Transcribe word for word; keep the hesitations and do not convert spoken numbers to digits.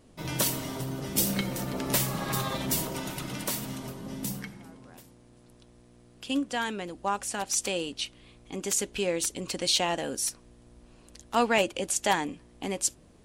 King Diamond walks off stage and disappears into the shadows. All right, it's done, and it's